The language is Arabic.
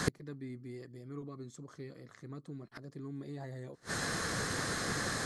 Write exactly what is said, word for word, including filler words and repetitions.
كده بي بي بيعملوا بقى، بينصبوا خي- خيماتهم والحاجات اللي هم ايه هيهيئوا